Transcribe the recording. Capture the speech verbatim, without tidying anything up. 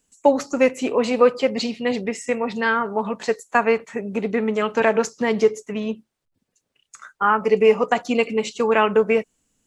spoustu věcí o životě dřív, než by si možná mohl představit, kdyby měl to radostné dětství a kdyby jeho tatínek nešťoural do věcí